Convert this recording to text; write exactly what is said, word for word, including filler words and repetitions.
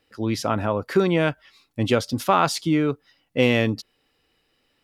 Luis Angel Acuna and Justin Foscue and